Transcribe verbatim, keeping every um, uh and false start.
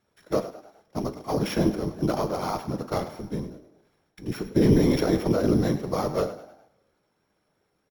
Dat dan met alle centrum en de oude haven met elkaar te verbinden. En die verbinding is een van de elementen waar we